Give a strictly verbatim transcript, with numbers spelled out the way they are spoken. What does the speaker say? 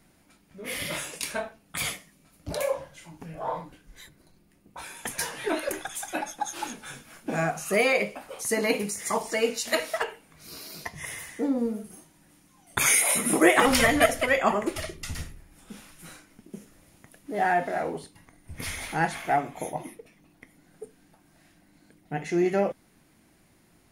No. That's it. Silly sausage. mm. Put it on then, let's put it on. The eyebrows. Nice brown colour. Make sure you don't